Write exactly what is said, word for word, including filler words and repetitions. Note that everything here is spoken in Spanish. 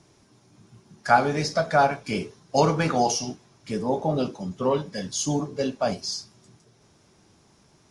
Cabe destacar que Orbegoso quedó con el control del sur del país.